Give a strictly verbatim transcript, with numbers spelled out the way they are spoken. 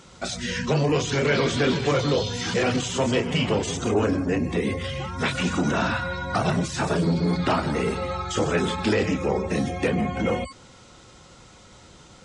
Como los guerreros del pueblo eran sometidos cruelmente, la figura avanzaba inmutable sobre el clérigo del templo.